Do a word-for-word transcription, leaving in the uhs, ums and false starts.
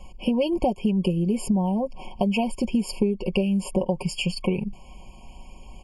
He winked at him gaily, smiled, and rested his foot against the orchestra screen.